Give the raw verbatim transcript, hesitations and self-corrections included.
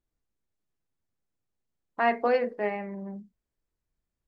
Ai, pois é.